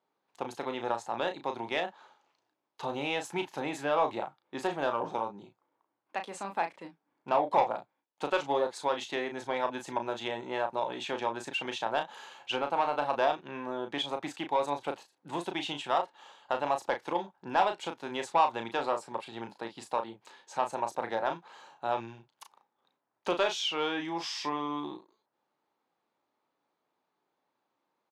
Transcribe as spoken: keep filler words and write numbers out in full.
to my z tego nie wyrastamy. I po drugie, to nie jest mit, to nie jest ideologia. Jesteśmy różnorodni. Takie są fakty. Naukowe. To też było, jak słuchaliście jednej z moich audycji, mam nadzieję, niedawno, jeśli chodzi o audycje przemyślane, że na temat A D H D mm, pierwsze zapiski pochodzą sprzed dwieście pięćdziesiąt lat na temat spektrum, nawet przed niesławnym, i też zaraz chyba przejdziemy do tej historii z Hansem Aspergerem, um, to też y, już... Y,